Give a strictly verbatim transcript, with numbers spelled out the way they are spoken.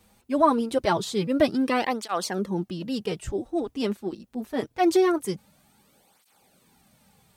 有网民就表示，原本应该按照相同比例给储户垫付一部分，但这样子